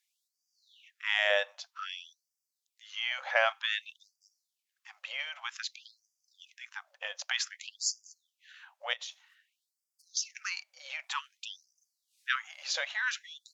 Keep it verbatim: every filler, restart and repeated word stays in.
and um, you have been imbued with this power. You think that it's basically constancy, which certainly you don't do. Now, so here's where